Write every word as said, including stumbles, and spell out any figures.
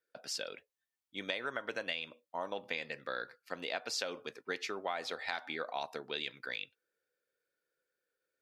episode. You may remember the name Arnold Vandenberg from the episode with richer, wiser, happier author William Green.